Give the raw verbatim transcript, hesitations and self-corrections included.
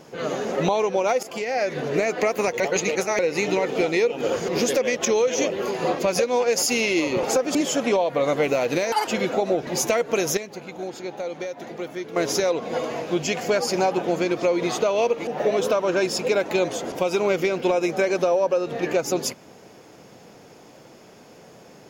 Mauro Moraes, que é, né, prata da casa de do Norte Pioneiro, justamente hoje fazendo esse serviço de obra, na verdade, né? Tive como estar presente aqui com o secretário Beto e com o prefeito Marcelo no dia que foi assinado o convênio para o início da obra. Como eu estava já em Siqueira Campos fazendo um evento lá da entrega da obra da duplicação de